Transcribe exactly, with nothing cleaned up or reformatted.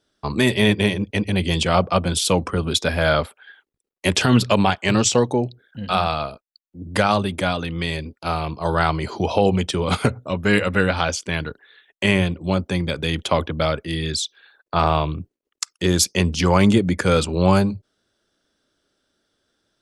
Um, and and and and and again, Joe, I've I've been so privileged to have, in terms of my inner circle, Mhm. uh, godly, godly men um, around me who hold me to a, a very a very high standard. And one thing that they've talked about is um, is enjoying it because one,